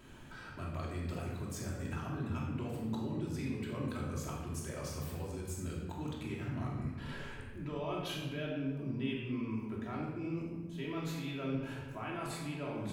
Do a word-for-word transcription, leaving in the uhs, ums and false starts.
Man bei den drei Konzerten in Hameln, Hattendorf und Krone sehen und hören kann, das sagt uns der erste Vorsitzende Kurt G. Herrmann. Dort werden neben bekannten Seemannsliedern Weihnachtslieder und